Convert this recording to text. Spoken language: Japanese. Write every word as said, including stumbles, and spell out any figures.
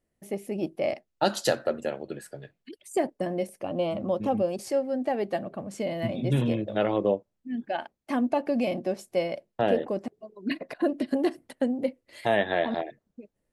せすぎて。飽きちゃったみたいなことですかね。飽きちゃったんですかね。もう多分一生分食べたのかもしれないんですけれどなるほど。なんか、タンパク源としてはい。結構卵が簡単だったんで、はいはいはい。